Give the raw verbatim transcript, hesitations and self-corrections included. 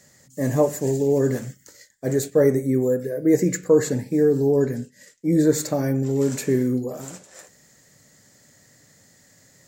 and helpful, Lord. And I just pray that you would be with each person here, Lord, and use this time, Lord, to uh,